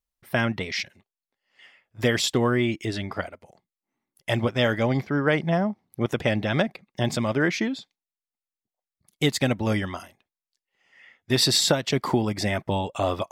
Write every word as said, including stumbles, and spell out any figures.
Foundation. Their story is incredible. And what they are going through right now with the pandemic and some other issues, it's going to blow your mind. This is such a cool example of